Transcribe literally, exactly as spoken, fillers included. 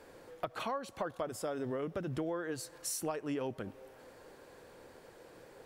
A car is parked by the side of the road, but the door is slightly open.